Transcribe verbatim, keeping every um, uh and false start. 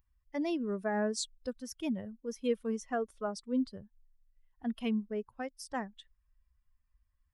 A neighbour of ours, Doctor Skinner, was here for his health last winter, and came away quite stout.